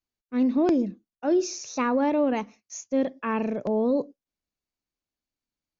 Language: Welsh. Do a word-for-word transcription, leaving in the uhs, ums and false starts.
Mae'n hwyr, oes llawer o restr ar ôl.